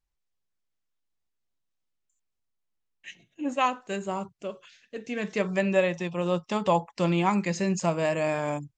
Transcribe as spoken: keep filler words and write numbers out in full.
Esatto, esatto. E ti metti a vendere i tuoi prodotti autoctoni anche senza avere